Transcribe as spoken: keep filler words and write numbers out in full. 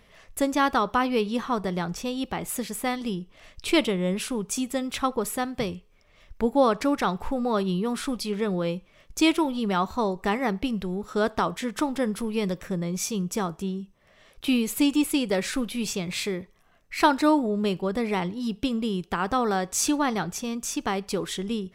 增加到八月一号的两千一百四十三例，确诊人数激增超过三倍。不过，州长库莫引用数据认为，接种疫苗后感染病毒和导致重症住院的可能性较低。据 C D C 的数据显示，上周五美国的染疫病例达到了七万两千七百九十例，